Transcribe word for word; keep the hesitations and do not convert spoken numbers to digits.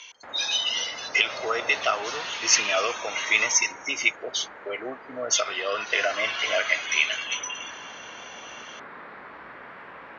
El cohete Tauro, diseñado con fines científicos, fue el último desarrollado íntegramente en Argentina.